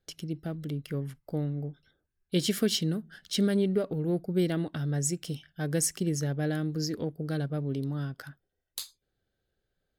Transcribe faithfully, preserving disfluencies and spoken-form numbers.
Republic of Congo. Ekifo kino kimanyiddwa olw'okubeeramu amazike agasikiriza abalambuzi okugalaba buli mwaka.